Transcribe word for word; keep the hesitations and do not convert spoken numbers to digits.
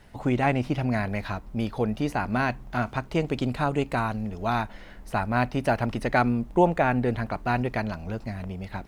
คุยได้ในที่ทำงานไหมครับมีคนที่สามารถพักเที่ยงไปกินข้าวด้วยกันหรือว่าสามารถที่จะทำกิจกรรมร่วมกันเดินทางกลับบ้านด้วยกันหลังเลิกงานมีไหมครับ